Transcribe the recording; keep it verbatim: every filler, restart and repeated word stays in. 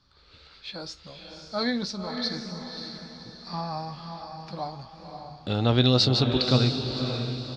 šest, no. Já vím, že jsem byl psit. A to dávno. Na vinile jsem se potkali.